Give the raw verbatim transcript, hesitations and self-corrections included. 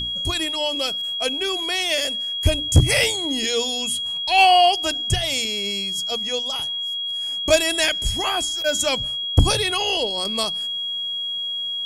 putting on the, a new man continues all the days of your life. But in that process of putting on,